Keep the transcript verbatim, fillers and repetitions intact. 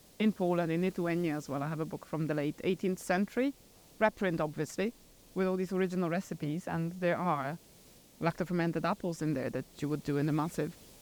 in Poland, in Lithuania as well. I have a book from the late eighteenth century, reprint obviously, with all these original recipes, and there are lacto-fermented apples in there that you would do in a massive